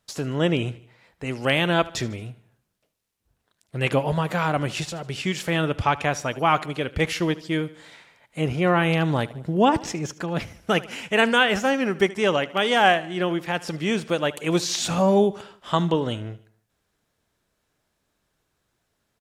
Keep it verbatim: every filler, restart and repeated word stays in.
and Lenny, they ran up to me and they go, "Oh my God, I'm a huge, I'm a huge fan of the podcast. Like, wow, can we get a picture with you?" And here I am, like, what is going? Like, and I'm not. It's not even a big deal. Like, but yeah, you know, we've had some views, but like, it was so humbling